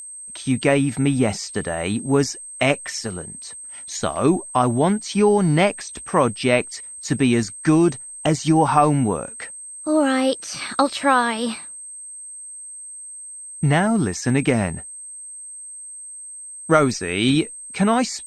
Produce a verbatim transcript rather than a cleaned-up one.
you gave me yesterday was excellent. So I want your next project to be as good as your homework. All right, I'll try. Now listen again. Rosie, can I